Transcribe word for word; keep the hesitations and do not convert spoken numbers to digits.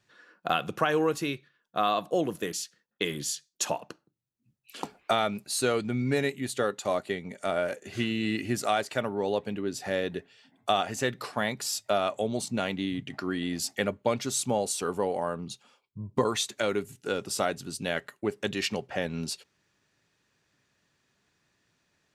Uh, the priority uh, of all of this is Top. Um, so the minute you start talking, uh, he his eyes kind of roll up into his head. Uh, his head cranks uh, almost ninety degrees, and a bunch of small servo arms burst out of the, the sides of his neck with additional pens.